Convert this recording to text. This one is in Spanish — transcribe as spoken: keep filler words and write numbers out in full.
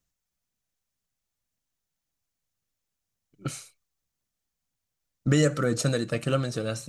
Ve, y aprovechando ahorita que lo mencionaste.